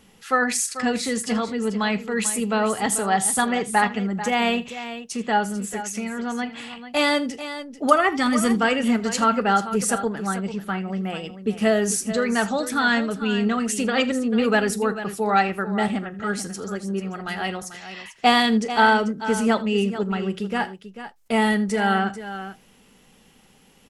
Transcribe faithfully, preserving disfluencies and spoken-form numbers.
first coaches to help me with my first S I B O S O S Summit back in the day, two thousand sixteen or something. And what I've done is invited him to talk about the supplement line that he finally made, because during that whole time of me knowing Stephen, I even knew about his work before I ever met him in person. So it was like meeting one of my idols. And um, because he helped me with my leaky gut. And uh,